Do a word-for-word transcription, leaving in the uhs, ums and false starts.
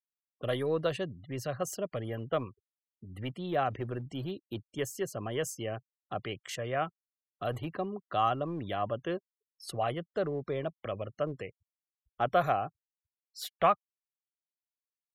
त्रयोदश-द्विसहस्रपर्यन्तं द्वितीयाभिवृद्धिः इत्यस्य समयस्य अपेक्षया अधिकं कालं यावत् स्वायत्तरूपेण प्रवर्तन्ते, अतः स्टाक्